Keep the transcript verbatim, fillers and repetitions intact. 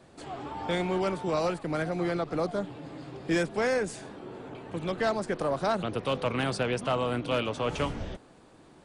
Tienen muy buenos jugadores que manejan muy bien la pelota y después pues no queda más que trabajar. Durante todo el torneo se había estado dentro de los ocho.